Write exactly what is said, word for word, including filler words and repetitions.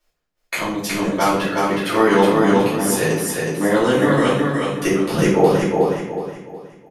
Coming to you about about tutorial tutorial Marilyn Monroe did Playboy boy boy.